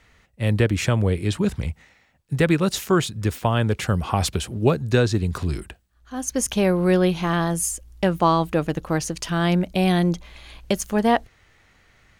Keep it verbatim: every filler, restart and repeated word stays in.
and Debbie Shumway is with me. Debbie, let's first define the term hospice. What does it include? Hospice care really has evolved over the course of time, and it's for that